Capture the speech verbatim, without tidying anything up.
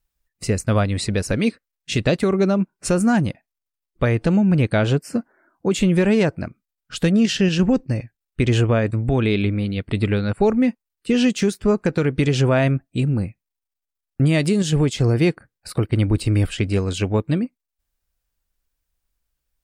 Все основания у себя самих считать органом сознания. Поэтому мне кажется очень вероятным, что низшие животные переживают в более или менее определенной форме те же чувства, которые переживаем и мы. Ни один живой человек, сколько-нибудь имевший дело с животными,